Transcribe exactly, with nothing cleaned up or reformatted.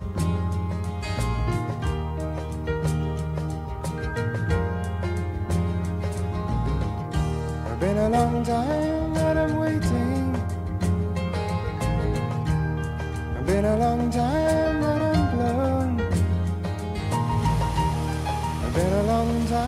Been a long time that I'm waiting. It's been a long time that I'm blown. It's been a long time.